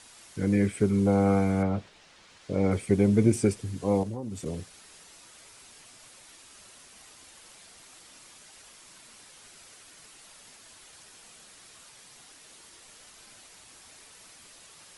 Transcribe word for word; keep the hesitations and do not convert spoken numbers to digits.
يعني في ال آه، في الامبيدد سيستم، اه مهندس اه.